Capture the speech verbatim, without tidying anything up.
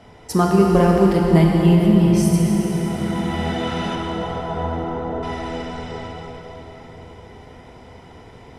смогли бы работать над ней вместе.